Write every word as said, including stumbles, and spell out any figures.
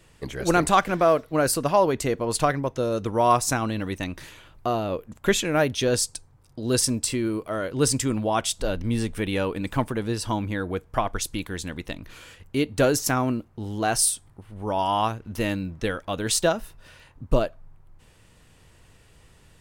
Interesting. When I'm talking about when I saw the Holloway tape, I was talking about the the raw sound and everything. Uh, Christian and I just listened to or listened to and watched uh, the music video in the comfort of his home here with proper speakers and everything. It does sound less raw than their other stuff, but